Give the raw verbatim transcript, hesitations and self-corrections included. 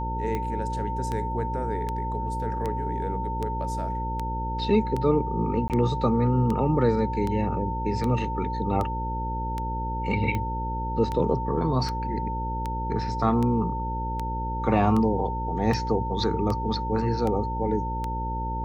eh, que las chavitas se den cuenta de, de cómo está el rollo y de lo que puede pasar. Sí, que todo, incluso también hombres, de que ya empiecen a reflexionar eh, pues todos los problemas que, que se están creando con esto, con las consecuencias a las cuales